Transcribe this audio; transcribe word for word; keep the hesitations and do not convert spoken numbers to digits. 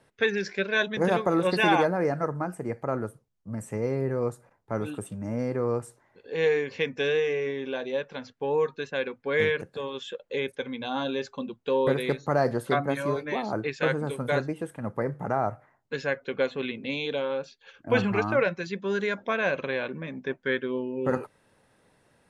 Pues es que O realmente sea, lo, para los o que seguiría la sea, vida normal sería para los meseros, para los l- cocineros, eh, gente del área de transportes, etcétera. aeropuertos, eh, terminales, Pero es que conductores, para ellos siempre ha sido camiones, igual, pues o sea, exacto, son gas, servicios que no pueden parar. exacto, gasolineras. Pues un Ajá. restaurante sí podría parar realmente, pero,